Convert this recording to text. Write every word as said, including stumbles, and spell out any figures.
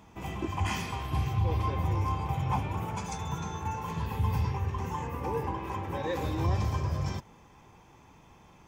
That it, one more.